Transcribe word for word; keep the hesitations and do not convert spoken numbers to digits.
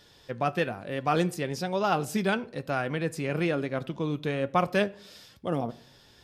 batera. E, Valentzian izango da, Alziran, eta hemeretzi herrialdek hartuko dute parte. Bueno,